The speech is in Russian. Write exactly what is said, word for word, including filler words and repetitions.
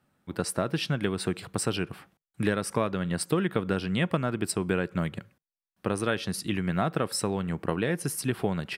достаточно для высоких пассажиров. Для раскладывания столиков даже не понадобится убирать ноги. Прозрачность иллюминаторов в салоне управляется с телефона